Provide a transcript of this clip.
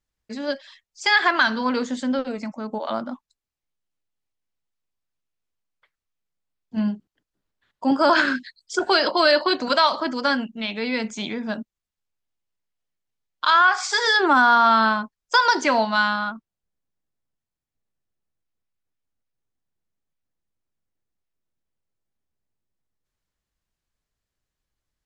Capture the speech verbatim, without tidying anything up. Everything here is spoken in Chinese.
就是现在还蛮多留学生都已经回国了的。嗯，功课是会会会读到会读到哪个月几月份啊？是吗？这么久吗？